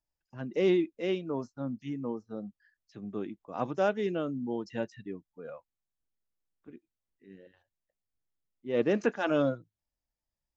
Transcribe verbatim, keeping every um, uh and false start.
한 A, A 노선, B 노선 정도 있고, 아부다비는 뭐 지하철이 없고요. 그리, 예, 예, 렌트카는